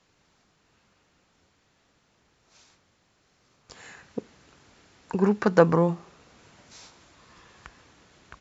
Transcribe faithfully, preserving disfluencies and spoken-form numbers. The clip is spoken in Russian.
группа добро